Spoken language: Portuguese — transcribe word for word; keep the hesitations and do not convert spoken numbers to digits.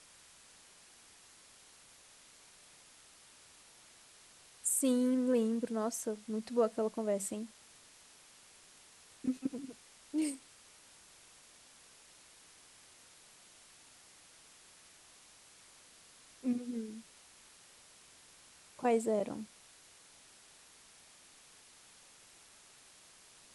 Sim, lembro. Nossa, muito boa aquela conversa, hein? Uhum. Quais eram?